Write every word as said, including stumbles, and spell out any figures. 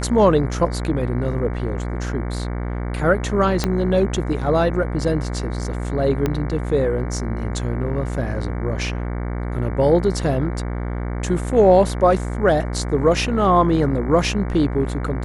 next morning, Trotsky made another appeal to the troops, characterizing the note of the Allied representatives as a flagrant interference in the internal affairs of Russia, and a bold attempt to force by threats the Russian army and the Russian people to continue